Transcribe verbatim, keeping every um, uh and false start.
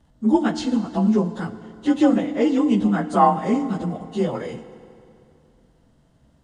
我嘛知道嘛当勇敢，叫叫咧，誒有人同我撞，誒我都冇叫咧。